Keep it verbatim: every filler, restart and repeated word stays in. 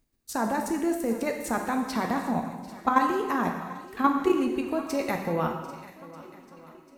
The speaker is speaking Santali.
ᱥᱟᱫᱟᱥᱤᱫᱟᱹ ᱥᱮᱪᱮᱫ ᱥᱟᱛᱟᱢ ᱪᱷᱟᱰᱟ ᱦᱚᱸ ᱯᱟᱞᱤ ᱟᱨ ᱠᱷᱟᱢᱛᱤ ᱞᱤᱯᱤ ᱠᱚ ᱪᱮᱫ ᱟᱠᱚᱣᱟ᱾